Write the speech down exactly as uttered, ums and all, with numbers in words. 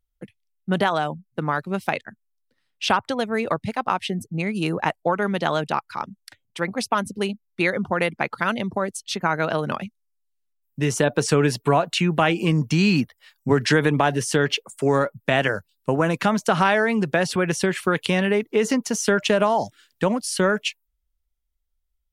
Modelo, the mark of a fighter. Shop delivery or pickup options near you at order modelo dot com. Drink responsibly. Beer imported by Crown Imports, Chicago, Illinois. This episode is brought to you by Indeed. We're driven by the search for better. But when it comes to hiring, the best way to search for a candidate isn't to search at all. Don't search.